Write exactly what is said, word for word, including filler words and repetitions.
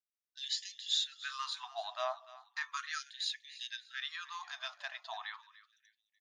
Lo status dell'asilo moda è variato a seconda del periodo e del territorio.